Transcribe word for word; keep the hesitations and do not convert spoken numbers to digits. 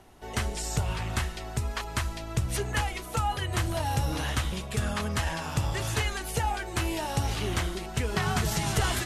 inside. So now you're falling in love. Let me go now. This feeling's tearing me up. Here we go. Now she doesn't